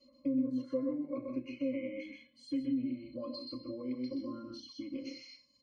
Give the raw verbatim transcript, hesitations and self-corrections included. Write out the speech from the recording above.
In the struggle of the change, Signy wants the boy to learn Swedish.